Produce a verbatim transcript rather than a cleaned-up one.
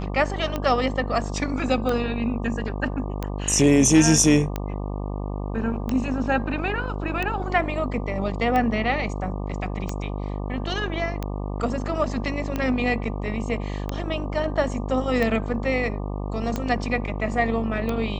¿Acaso yo nunca voy a estar... Yo empecé a poder bien intensa yo también. Sí, sí, sí, sí. Pero dices, o sea, primero, primero un amigo que te voltea bandera está, está triste. Pero todavía, cosas como si tú tienes una amiga que te dice, ay, me encantas y todo, y de repente conoces una chica que te hace algo malo y